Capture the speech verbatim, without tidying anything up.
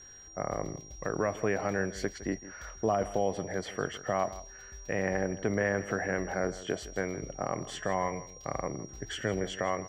um, or roughly one hundred sixty live foals in his first crop. And demand for him has just been um, strong, um, extremely strong.